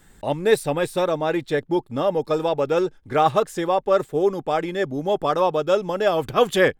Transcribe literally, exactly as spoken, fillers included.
અમને સમયસર અમારી ચેકબુક ન મોકલવા બદલ ગ્રાહક સેવા પર ફોન ઉપાડીને બૂમો પાડવા બદલ મને અવઢવ છે.